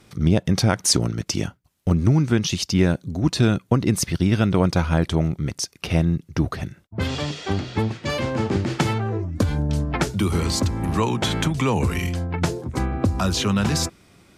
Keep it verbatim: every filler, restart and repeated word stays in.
mehr Interaktion mit dir. Und nun wünsche ich dir gute und inspirierende Unterhaltung mit Ken Duken. Du hörst Road to Glory. Als Journalist